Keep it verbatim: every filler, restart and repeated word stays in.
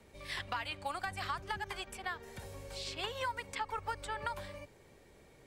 বাড়ির কোনো কাজে হাত লাগাতে দিচ্ছে না, সেই অমিত ঠাকুরপোর জন্য